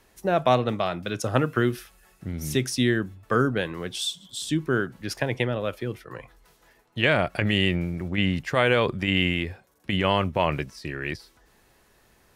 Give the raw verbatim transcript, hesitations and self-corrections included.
It's not bottled in bond, but it's one hundred proof, mm. six year bourbon, which super just kind of came out of left field for me. Yeah, I mean, we tried out the Beyond Bonded series,